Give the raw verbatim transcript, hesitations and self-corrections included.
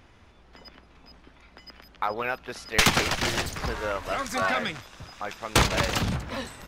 I went up the staircases to the left side, like from the ledge.